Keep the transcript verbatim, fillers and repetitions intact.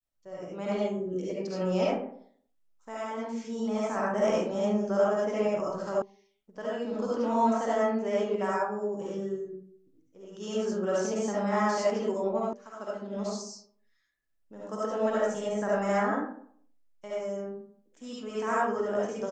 إدمان الإلكترونيات. فعلا في ناس عندها إدمان لدرجة ترعب أو تخوف، لدرجة من كتر ما هو مثلا زي اللي بيلعبوا الجيمز ولابسين السماعة شكل الجمجمة بتتحفر في النص من كتر ما هما لابسين السماعة. في بيتعالجوا دلوقتي